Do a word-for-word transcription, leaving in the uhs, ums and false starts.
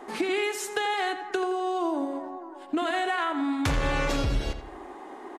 Dijiste tú, no era amor.